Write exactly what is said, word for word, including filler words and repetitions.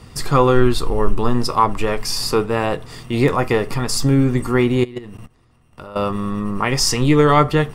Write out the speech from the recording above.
colors or blends objects so that you get like a kind of smooth gradiated um, I guess singular object.